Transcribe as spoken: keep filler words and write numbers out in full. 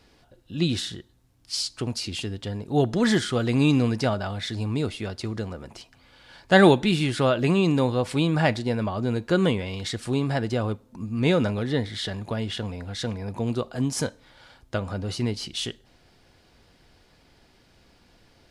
历史中启示的真理。我不是说灵运动的教导和实行没有需要纠正的问题，但是我必须说，灵运动和福音派之间的矛盾的根本原因是福音派的教会没有能够认识神关于圣灵和圣灵的工作、恩赐等很多新的启示。